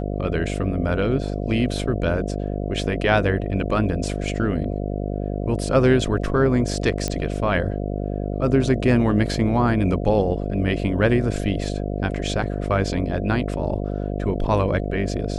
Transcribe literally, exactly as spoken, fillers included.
others from the meadows, leaves for beds, which they gathered in abundance for strewing, whilst others were twirling sticks to get fire. Others again were mixing wine in the bowl and making ready the feast, after sacrificing at nightfall to Apollo Ecbasius.